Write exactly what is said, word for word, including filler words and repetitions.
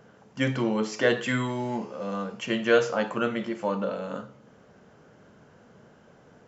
due to schedule uh changes I couldn't make it for the